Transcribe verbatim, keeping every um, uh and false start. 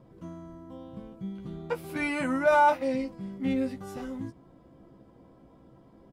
I feel right, music sounds